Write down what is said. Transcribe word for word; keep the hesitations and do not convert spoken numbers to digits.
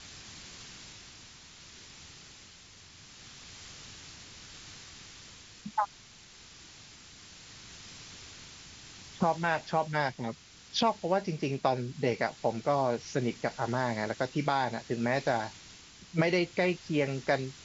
ชอบมากชอบมากครับชอบเพราะว่าจริงๆตอนเด็กอะผมก็สนิทกับอาม่าไงแล้วก็ที่บ้านอะถึงแม้จะไม่ได้ใกล้เคียงกัน